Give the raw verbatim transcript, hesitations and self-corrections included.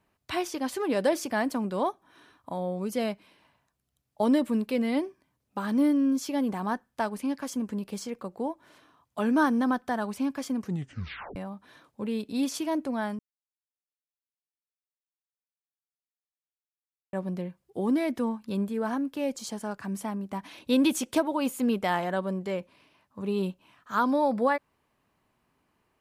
스물여덟 시간, 스물여덟 시간 정도. 어, 이제 어느 분께는 많은 시간이 남았다고 생각하시는 분이 계실 거고 얼마 안 남았다라고 생각하시는 분이 계세요. 우리 이 시간 동안 여러분들 오늘도 옌디와 함께 해주셔서 감사합니다. 옌디 지켜보고 있습니다. 여러분들 우리 아모 뭐 할